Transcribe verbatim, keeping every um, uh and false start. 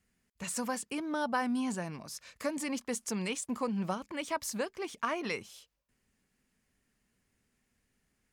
Dass sowas immer bei mir sein muss. Können Sie nicht bis zum nächsten Kunden warten? Ich hab's wirklich eilig.